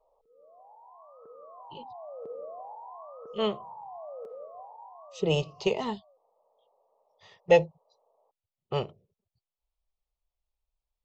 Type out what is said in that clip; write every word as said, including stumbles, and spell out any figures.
Mm, fritti, eh. Beh, mm.